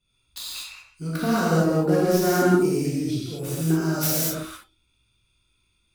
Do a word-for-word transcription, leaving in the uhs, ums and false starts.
Nkaaga bw'ogabizaamu ebiri ofuna asatu.